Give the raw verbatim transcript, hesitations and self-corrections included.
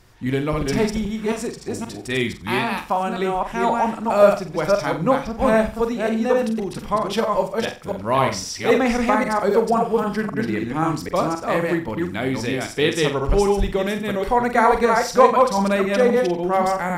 You'd have not taken yes, it isn't it? And finally, how on earth did West Ham not prepare for the inevitable departure of Declan Rice? They may have handed out over one hundred million pounds, but everybody knows it. Bids have reportedly gone in, and Conor Gallagher, Scott McTominay, Jay Ward-Prowse, and